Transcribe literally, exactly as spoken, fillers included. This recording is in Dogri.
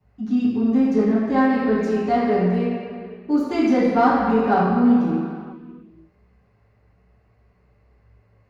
गी उं'दे जन्म ध्याड़े पर चेतै करदे उसदे जज्बात बेकाबू होई गे।